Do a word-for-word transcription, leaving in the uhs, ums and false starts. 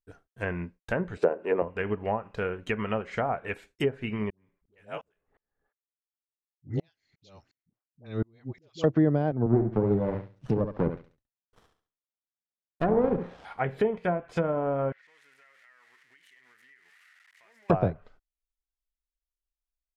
and ten percent, you know, they would want to give him another shot if if he can get out. Yeah. So, anyway, we sorry for your Matt, and we're rooting for you uh, to run up for it. All right. I think that uh, closes out our week in review. Perfect.